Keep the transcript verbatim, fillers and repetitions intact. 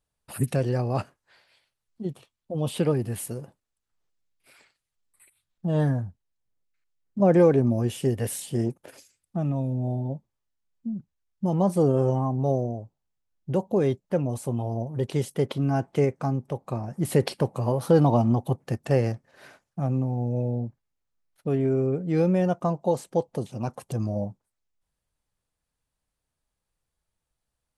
イタリアは、い面白いです。ええ。まあ、料理も美味しいですし、あのーまあ、まずはもう、どこへ行っても、その、歴史的な景観とか遺跡とか、そういうのが残ってて、あのーそういう有名な観光スポットじゃなくても、